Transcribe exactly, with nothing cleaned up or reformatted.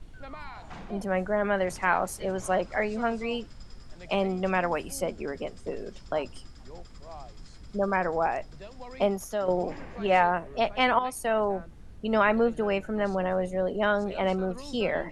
into my grandmother's house, it was like, are you hungry? And no matter what you said, you were getting food. Like, no matter what. And so, yeah. And, and also, you know, I moved away from them when I was really young, and I moved here.